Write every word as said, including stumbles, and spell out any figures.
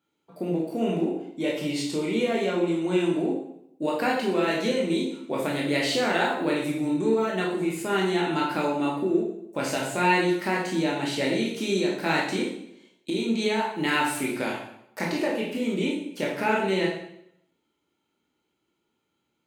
kumbukumbu ya kihistoria ya ulimwengu wakati Waajemi wafanyabiashara walivigundua na kuvifanya makao makuu kwa safari kati ya Mashariki ya Kati, India na Afrika. Katika kipindi cha karne ya